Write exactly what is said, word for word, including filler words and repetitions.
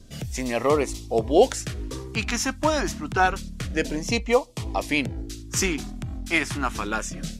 sin errores o bugs y que se puede disfrutar de principio a fin. Sí, es una falacia.